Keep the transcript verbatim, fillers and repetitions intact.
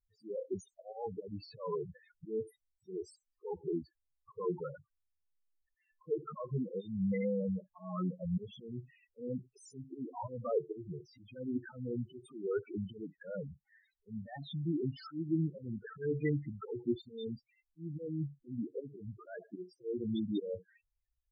is already showing with this complete program. Quit calling a man on a mission and simply all about business. He's ready to come in, get to work, and get it done. And that should be intriguing and encouraging to golfers fans, even in the open practice or the media.